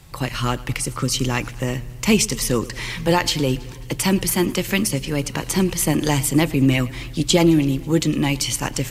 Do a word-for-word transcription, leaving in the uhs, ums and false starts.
quite hard because, of course, you like the taste of salt. But actually, a ten percent difference, so if you ate about ten percent less in every meal, you genuinely wouldn't notice that difference.